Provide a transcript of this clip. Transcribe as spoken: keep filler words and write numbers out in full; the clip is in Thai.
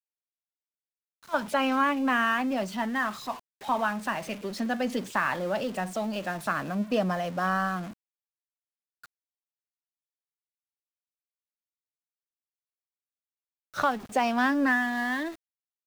ขอบใจมากนะเดี๋ยวฉันน่ะขอพอวางสายเสร็จปุ๊บฉันจะไปศึกษาเลยว่าเอกสงเอกสารต้องเตรียมอะไรบ้างขอบใจมากนะ